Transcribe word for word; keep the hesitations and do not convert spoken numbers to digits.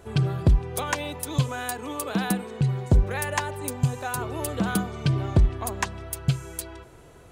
Come into my room, my room. Spread out in my car.